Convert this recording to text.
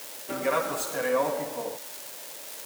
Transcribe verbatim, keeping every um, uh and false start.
Il grado stereotipo